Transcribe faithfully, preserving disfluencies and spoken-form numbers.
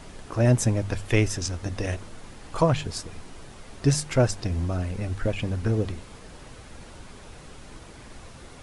glancing at the faces of the dead, cautiously, distrusting my impressionability.